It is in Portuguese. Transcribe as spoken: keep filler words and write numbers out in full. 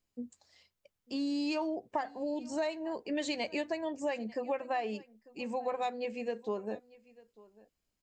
E eu, pá, o desenho, imagina, eu tenho um desenho que guardei e vou guardar a minha vida toda,